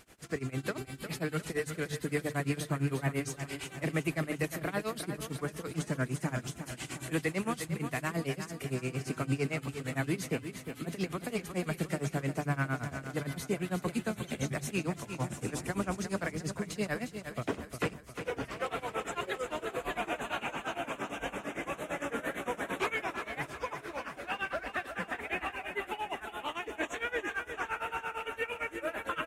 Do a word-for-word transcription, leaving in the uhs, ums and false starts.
experimento. Ya saben ustedes que los estudios de radio son lugares herméticamente cerrados y, por supuesto, insonorizados. Pero tenemos ventanales que, si conviene, pueden abrirse. ¿No le importa que esté más cerca de esta ventana? Levantarse y abrirla un poquito, así, un poco. Le sacamos la música para que se escuche, a ver. Sí.